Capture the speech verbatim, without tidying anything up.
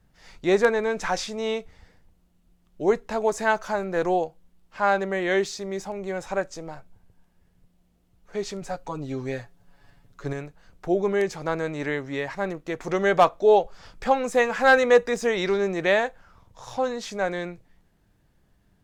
예전에는 자신이 옳다고 생각하는 대로 하나님을 열심히 섬기며 살았지만 회심 사건 이후에 그는 복음을 전하는 일을 위해 하나님께 부름을 받고 평생 하나님의 뜻을 이루는 일에 헌신하는